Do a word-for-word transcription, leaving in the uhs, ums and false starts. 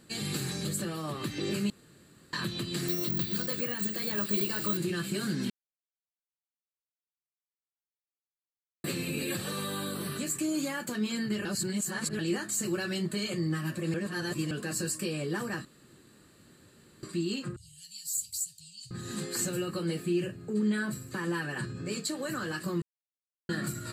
Nuestro... No te pierdas detalle a lo que llega a continuación. Y es que ya también de esa realidad seguramente nada premio nada, y el caso es que Laura Pi solo con decir una palabra. De hecho, bueno, la